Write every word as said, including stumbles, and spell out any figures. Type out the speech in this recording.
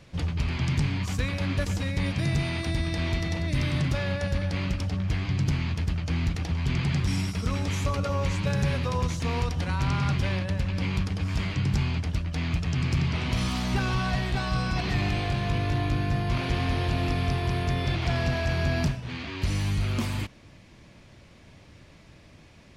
Sin decidirme. Cruzo los dedos otra vez.